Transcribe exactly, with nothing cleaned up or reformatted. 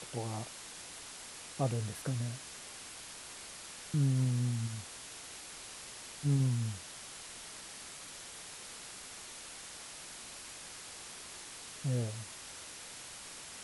ことがあるんですかね。うーん、うん、ええ。